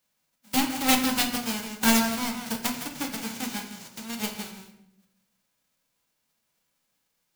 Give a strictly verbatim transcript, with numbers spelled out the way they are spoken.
This representative are sent to execute the decisions immediately.